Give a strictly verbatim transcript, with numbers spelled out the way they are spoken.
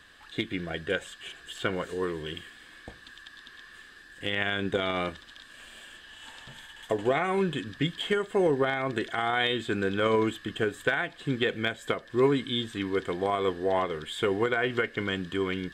keeping my desk somewhat orderly. And uh, around, be careful around the eyes and the nose, because that can get messed up really easy with a lot of water. So what I recommend doing